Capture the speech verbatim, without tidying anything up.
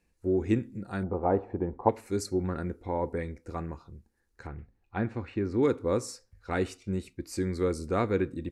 wo hinten ein Bereich für den Kopf ist, wo man eine Powerbank dran machen kann. Einfach hier so etwas reicht nicht, beziehungsweise da werdet ihr die